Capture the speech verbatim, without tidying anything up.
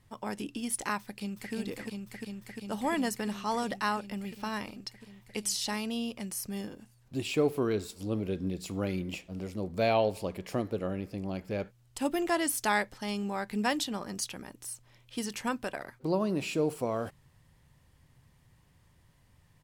or the East African kudu. The horn has been hollowed out and refined. It's shiny and smooth. The shofar is limited in its range, and there's no valves like a trumpet or anything like that. Tobin got his start playing more conventional instruments. He's a trumpeter. Blowing the shofar